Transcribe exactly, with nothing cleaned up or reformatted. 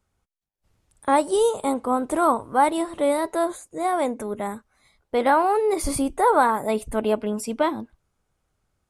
Allí encontró varios relatos de aventura, pero aún necesitaba la historia principal.